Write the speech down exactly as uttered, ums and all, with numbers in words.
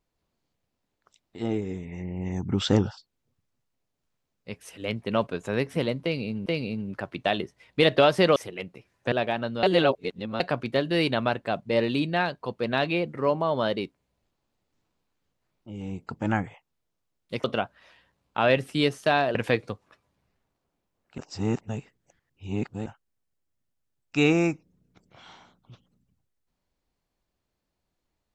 Eh, Bruselas. Excelente, no, pues estás excelente en, en, en capitales. Mira, te voy a hacer otro excelente. Te la ganas, no de la la capital de Dinamarca, Berlina, Copenhague, Roma o Madrid. Eh, Copenhague. Es otra. A ver si está perfecto. ¿Qué sé? Eh, ¿Qué